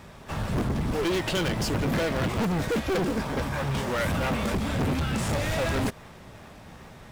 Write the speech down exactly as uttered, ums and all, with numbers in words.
What are your clinics with the feather? Wear it down,